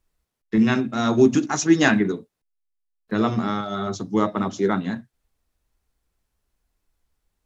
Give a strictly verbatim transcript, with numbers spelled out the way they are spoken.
dengan uh, wujud aslinya gitu dalam uh, sebuah penafsiran ya.